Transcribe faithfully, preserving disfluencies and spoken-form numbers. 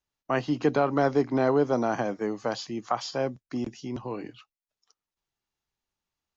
Mae hi gyda'r meddyg newydd yna heddiw, felly falle bydd hi'n hwyr.